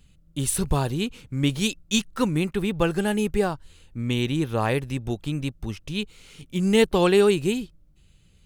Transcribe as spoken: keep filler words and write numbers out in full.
इस बारी मिगी इक मिंट बी बलगना नेईं पेआ। मेरी राइड दी बुकिंग दी पुश्टी इन्ने तौले होई गेई!